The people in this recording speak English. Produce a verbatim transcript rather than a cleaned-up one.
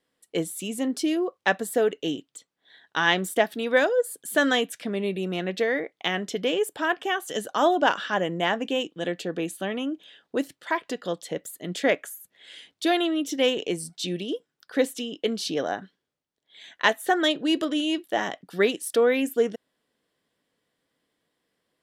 is Season two, Episode eight. I'm Stephanie Rose, Sunlight's Community Manager, and today's podcast is all about how to navigate literature-based learning with practical tips and tricks. Joining me today is Judy, Christy, and Sheila. At Sunlight, we believe that great stories lay the